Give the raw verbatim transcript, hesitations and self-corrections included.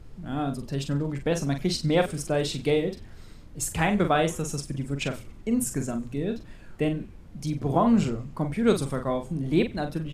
ja, also technologisch besser, man kriegt mehr fürs gleiche Geld, ist kein Beweis, dass das für die Wirtschaft insgesamt gilt, denn die Branche, Computer zu verkaufen, lebt natürlich